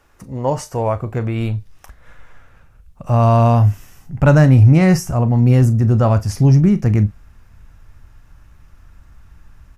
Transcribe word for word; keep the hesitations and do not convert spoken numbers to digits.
množstvo ako keby uh, predajných miest alebo miest, kde dodávate služby, tak je